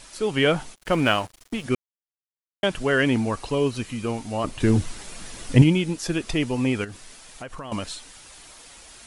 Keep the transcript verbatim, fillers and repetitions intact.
Sylvia, come now. Be good. You can't wear any more clothes if you don't want to. And you needn't sit at table neither. I promise.